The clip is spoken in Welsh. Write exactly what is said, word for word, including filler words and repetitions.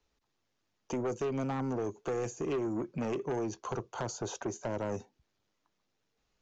Dyw e ddim yn amlwg beth yw neu oedd pwrpas y strwythurau.